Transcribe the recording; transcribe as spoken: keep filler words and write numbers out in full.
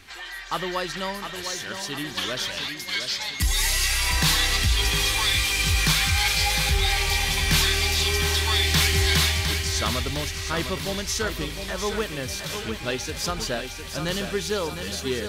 otherwise known as Surf City, U S A. Some of the most high-performance surfing ever witnessed took place at Sunset and then in Brazil this year.